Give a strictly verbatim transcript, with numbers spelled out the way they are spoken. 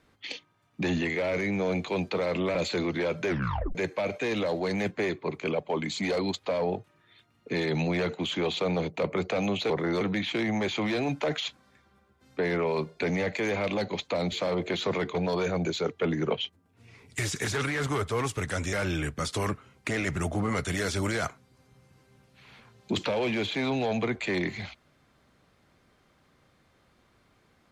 de llegar y no encontrar la seguridad de, de parte de la U N P, porque la policía, Gustavo, eh, muy acuciosa, nos está prestando un servicio y me subí en un taxi, pero tenía que dejarla costar, sabe que esos recos no dejan de ser peligrosos. Es, es el riesgo de todos los precandidatos, pastor, que le preocupe en materia de seguridad. Gustavo, yo he sido un hombre que